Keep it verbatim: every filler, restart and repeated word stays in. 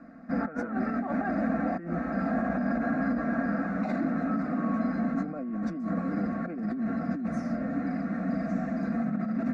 什么？是卖眼镜的，配眼镜的镜子。